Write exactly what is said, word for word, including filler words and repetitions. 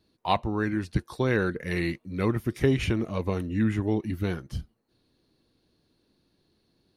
Operators declared a "notification of unusual event".